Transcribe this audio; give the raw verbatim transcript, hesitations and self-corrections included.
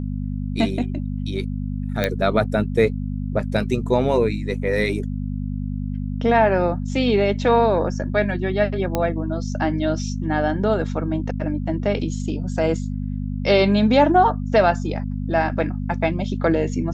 y, y la verdad bastante, bastante incómodo y dejé de ir. Claro, sí, de hecho, o sea, bueno, yo ya llevo algunos años nadando de forma intermitente y sí, o sea, es en invierno se vacía. La, bueno, acá en México le decimos